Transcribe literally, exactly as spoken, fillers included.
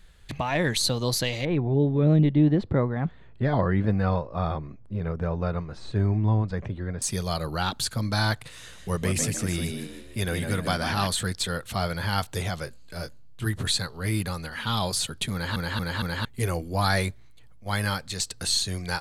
buyers, so they'll say, hey, we're willing to do this program. Yeah, or even they'll, um, you know, they'll let them assume loans. I think you're going to see a lot of wraps come back, where basically, basically you know, you, you know, go to buy the house, rates are at five and a half. They have a, a three percent rate on their house, or two and a half, and a half, and a half, and a half. You know, why, why not just assume that